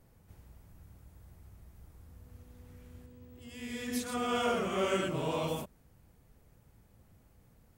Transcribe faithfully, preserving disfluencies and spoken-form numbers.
Eternal